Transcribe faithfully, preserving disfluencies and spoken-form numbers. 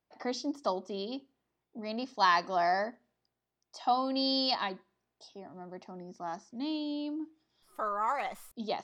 Christian Stolte, Randy Flagler, Tony, I can't remember Tony's last name. Ferraris. Yes,